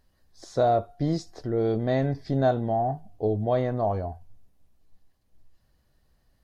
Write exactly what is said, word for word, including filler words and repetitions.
Sa piste le mène finalement au Moyen-Orient.